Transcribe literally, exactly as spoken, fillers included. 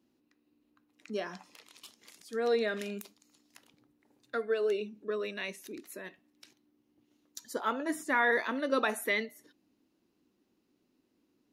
Yeah, it's really yummy. A really, really nice sweet scent. So I'm going to start, I'm going to go by scents.